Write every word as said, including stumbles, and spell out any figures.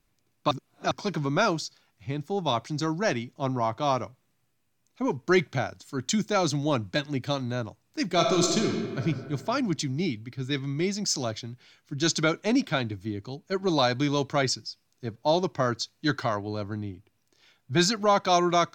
By a click of a mouse, a handful of options are ready on Rock Auto. How about brake pads for a two thousand one Bentley Continental? They've got those too. I mean, you'll find what you need because they have amazing selection for just about any kind of vehicle at reliably low prices. They have all the parts your car will ever need. Visit rock auto dot